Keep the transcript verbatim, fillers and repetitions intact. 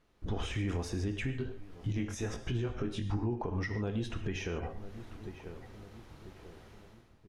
Pour suivre ses études, il exerce plusieurs petits boulots comme journaliste ou pêcheur.